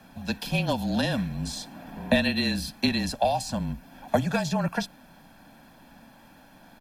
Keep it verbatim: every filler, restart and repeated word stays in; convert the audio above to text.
The King of Limbs, and it is it is awesome. Are you guys doing a Christmas?